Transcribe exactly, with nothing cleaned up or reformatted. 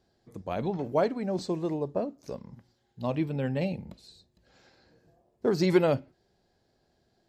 the Bible, but why do we know so little about them? Not even their names. There was even a